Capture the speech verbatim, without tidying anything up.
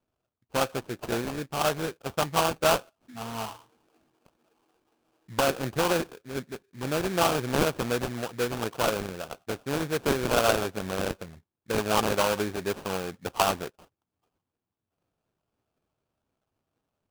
plus a security deposit or something like that. Uh, but until they, when they didn't know I was American, they didn't, they didn't require any of that. As soon as they figured out I was American, they wanted all these additional deposits.